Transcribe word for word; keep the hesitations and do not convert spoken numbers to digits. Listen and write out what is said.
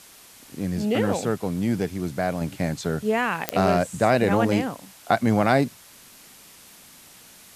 in his knew. inner circle knew that he was battling cancer. Yeah, it was, uh, died at no only. One knew. I mean, when I